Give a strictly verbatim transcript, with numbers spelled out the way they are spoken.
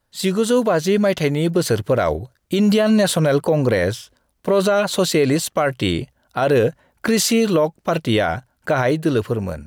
जिगुजौ बाजि मायथाइनि बोसोरफोराव इन्डियान नेशनेल कंग्रेस, प्रजा स'शियेलिस्ट पार्टी आरो कृषि ल'क पार्टीआ गाहाय दोलोफोरमोन।